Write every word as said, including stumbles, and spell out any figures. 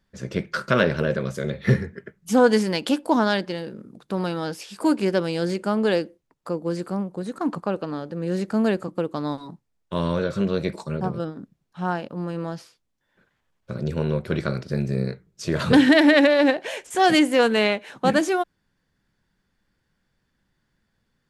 結果かなり離れてますよね。そうですね。結構離れてると思います。飛行機で多分よじかんぐらいかごじかん、ごじかんかかるかな。でもよじかんぐらいかかるかな。ああ、じゃあ関東で結構離れてます。多分。はい、思います。なんか日本の距離感と全然違う。そうですよね。私も